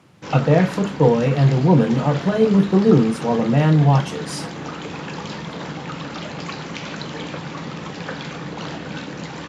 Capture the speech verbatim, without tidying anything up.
A barefoot boy and a woman are playing with balloons while a man watches.